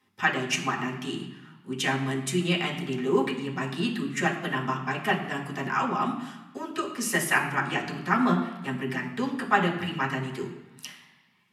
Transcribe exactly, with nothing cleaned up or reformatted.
pada Jumaat nanti. Ujar Mentunya Anthony Loke, ia bagi tujuan penambahbaikan pengangkutan awam untuk kesejahteraan rakyat terutama yang bergantung kepada perkhidmatan itu.